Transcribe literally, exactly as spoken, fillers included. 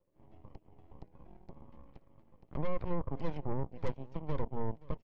안녕하세요. 고재지구 미자지 시청자 여러분,